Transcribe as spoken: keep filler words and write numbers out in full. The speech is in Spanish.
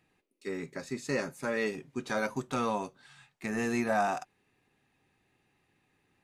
Que, que así sea, ¿sabes? Pucha, ahora justo quedé de ir a,